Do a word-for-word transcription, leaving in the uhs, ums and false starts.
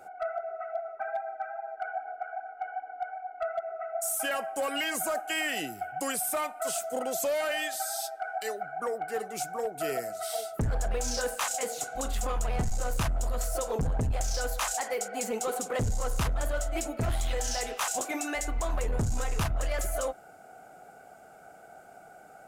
Se atualiza aqui dos Santos Produções, é o blogueir dos blogueiros. Eu tô bem doce, esses putos vão apanhar doce, porque eu sou um puto e é doce. Até dizem que eu sou precoce, mas eu digo que eu sou lendário, porque me meto bomba no armário. Olha só.